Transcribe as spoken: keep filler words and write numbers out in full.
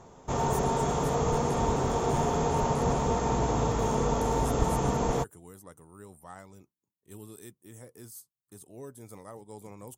Where it's like a real violent. It was it it ha, it's its origins and a lot of what goes on in those